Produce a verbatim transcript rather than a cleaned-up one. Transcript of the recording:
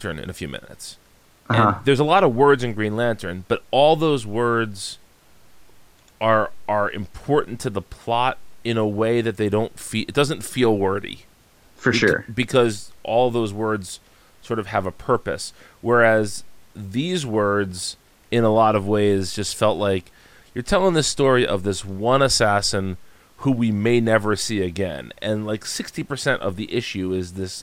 Lantern in a few minutes. Uh-huh. And there's a lot of words in Green Lantern, but all those words are are important to the plot in a way that they don't feel. It doesn't feel wordy, for sure, because all those words sort of have a purpose. Whereas these words, in a lot of ways, just felt like you're telling the story of this one assassin who we may never see again, and like sixty percent of the issue is this